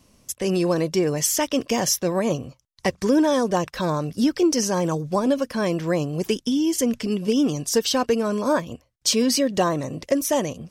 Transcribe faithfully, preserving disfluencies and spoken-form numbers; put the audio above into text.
thing you want to do is second-guess the ring. At Blue Nile dot com, you can design a one-of-a-kind ring with the ease and convenience of shopping online. Choose your diamond and setting.